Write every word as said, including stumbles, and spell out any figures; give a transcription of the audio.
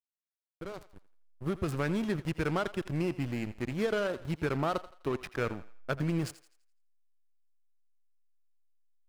Здравствуйте. Вы позвонили в гипермаркет мебели и интерьера гипермарт точка ру. Администратор.